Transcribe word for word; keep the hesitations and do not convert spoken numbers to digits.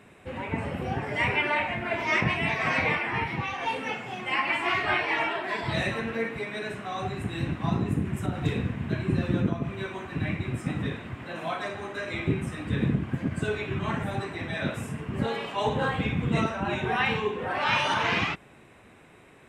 Cameras and all these days, all these things are there. That is, we are talking about the nineteenth century. Then what about the eighteenth century? So we do not have the cameras. So how the people are able to